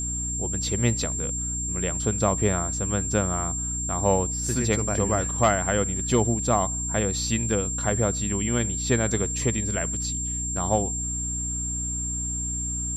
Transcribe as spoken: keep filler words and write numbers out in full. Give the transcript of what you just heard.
我们前面讲的什么两寸照片啊、身份证啊，然后四千九百块，还有你的旧护照，还有新的开票记录，因为你现在这个确定是来不及，然后